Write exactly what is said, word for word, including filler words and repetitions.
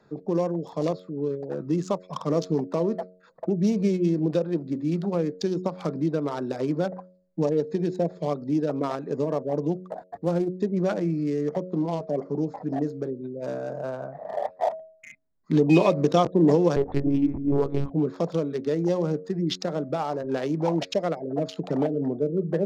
كولر وخلاص، ودي صفحة خلاص وانطوت، وبيجي مدرب جديد وهيبتدي صفحة جديدة مع اللعيبة، وهيبتدي صفحة جديدة مع الإدارة برضه، وهيبتدي بقى يحط النقط على الحروف بالنسبة لل للنقط بتاعته اللي هو هيبتدي يواجههم الفترة اللي جاية، وهيبتدي يشتغل بقى على اللعيبة ويشتغل على نفسه كمان المدرب.